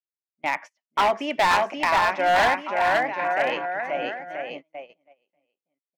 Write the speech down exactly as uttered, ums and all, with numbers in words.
Next, I'll be back after.